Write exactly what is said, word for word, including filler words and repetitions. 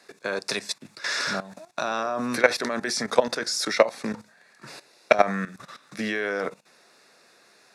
äh, driften. Genau. Ähm, Vielleicht um ein bisschen Kontext zu schaffen. Ähm, wir